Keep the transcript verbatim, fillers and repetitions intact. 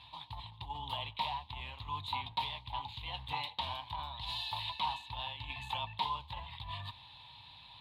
У ларька беру тебе конфеты, ага, о своих заботах.